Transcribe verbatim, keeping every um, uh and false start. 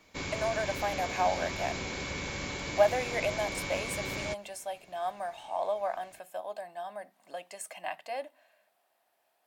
in order to find our power again. Whether you're in that space of feeling just like numb or hollow or unfulfilled or numb or like disconnected,